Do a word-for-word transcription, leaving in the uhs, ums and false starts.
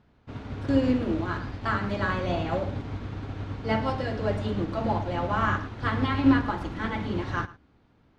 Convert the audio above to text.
คือหนูอะตามในไลน์แล้วแล้วพอเจอตัวจริงหนูก็บอกแล้วว่าครั้งหน้าให้มาก่อนสิบห้านาทีนะคะ